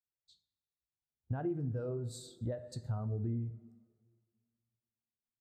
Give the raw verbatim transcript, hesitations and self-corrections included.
Not even those yet to come will be